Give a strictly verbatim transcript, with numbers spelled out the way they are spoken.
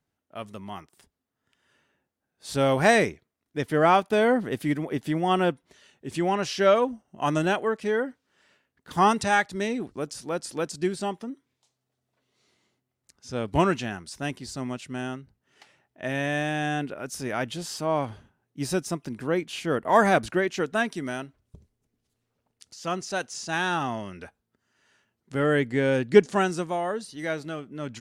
of the month. So, hey, if you're out there, if you if you want to if you want a show on the network here, contact me. Let's let's let's do something. So, Boner Jams, thank you so much, man. And let's see, I just saw you said something. Great shirt, Arhabs, great shirt. Thank you, man. Sunset Sound, very good. Good friends of ours. You guys know know